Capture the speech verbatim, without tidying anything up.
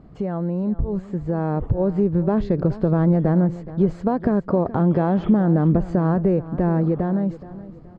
Inicijalni impuls za poziv vašeg gostovanja danas je svakako angažman ambasade da jedanaest